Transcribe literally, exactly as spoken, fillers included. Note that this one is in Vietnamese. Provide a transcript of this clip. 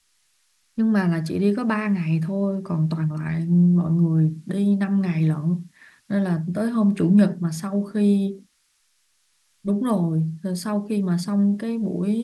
Nhưng mà là chị đi có ba ngày thôi, còn toàn lại mọi người đi năm ngày lận, nên là tới hôm chủ nhật mà sau khi đúng rồi, rồi sau khi mà xong cái buổi